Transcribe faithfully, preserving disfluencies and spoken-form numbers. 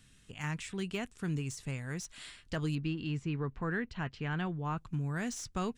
actually get from these fairs. W B E Z reporter Tatiana Walk-Morris spoke